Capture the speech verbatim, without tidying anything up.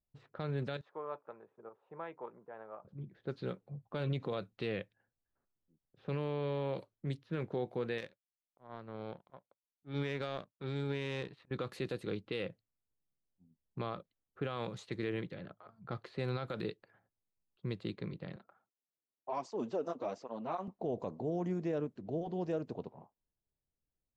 完全に男子校だったんですけど、姉妹校みたいなのがふたつの、他のにこあって、そのみっつの高校で、あの、あ運営が、運営する学生たちがいて、うん。まあ、プランをしてくれるみたいな、学生の中で決めていくみたいな。あ、そう。じゃあなんか、その何校か合流でやるって、合同でやるってことか。